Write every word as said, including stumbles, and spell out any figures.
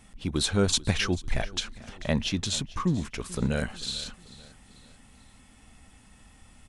He was her special pet, and she disapproved of the nurse.